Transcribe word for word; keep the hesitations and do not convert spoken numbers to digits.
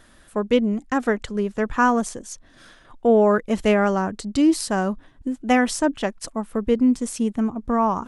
forbidden ever to leave their palaces, or, if they are allowed to do so, their subjects are forbidden to see them abroad.